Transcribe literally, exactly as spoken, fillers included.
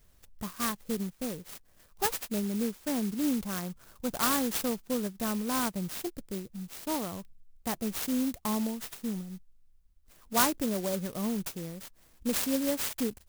the half-hidden face, questioning the new friend meantime, with eyes so full of dumb love and sympathy and sorrow that they seemed almost human. Wiping away her own tears, Miss Celia stooped